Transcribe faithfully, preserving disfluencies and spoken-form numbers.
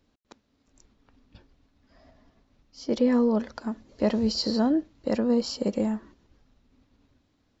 сериал ольга первый сезон первая серия